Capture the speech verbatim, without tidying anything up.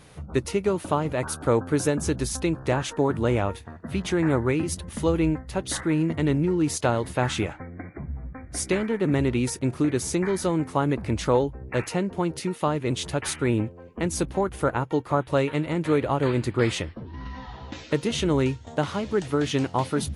The Tigo five X Pro presents a distinct dashboard layout, featuring a raised, floating, touchscreen and a newly styled fascia. Standard amenities include a single-zone climate control, a ten point two five inch touchscreen, and support for Apple CarPlay and Android Auto integration. Additionally, the hybrid version offers